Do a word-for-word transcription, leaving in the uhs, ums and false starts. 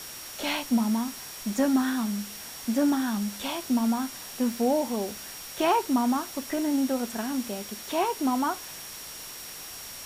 Kijk mama, de maan. De maan. Kijk mama, de vogel. Kijk mama, we kunnen niet door het raam kijken. Kijk mama,